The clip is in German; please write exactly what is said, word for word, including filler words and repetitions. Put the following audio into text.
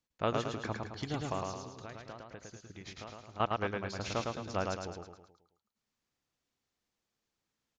Dadurch bekam Burkina Faso drei Startplätze für die Straßenradweltmeisterschaft in Salzburg.